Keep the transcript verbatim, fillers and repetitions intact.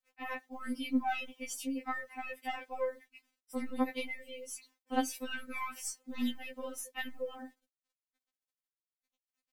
at Oregon Wine History Archive dot org for more interviews, plus photographs, wine labels, and more.